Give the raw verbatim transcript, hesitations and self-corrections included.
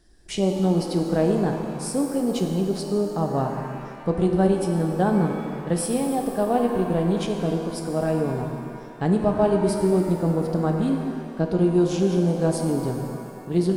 Сообщает новости Украина с ссылкой на Черниговскую ОВА. По предварительным данным, россияне атаковали приграничье Корюковского района. Они попали беспилотником в автомобиль, который вез сжиженный газ людям. В результате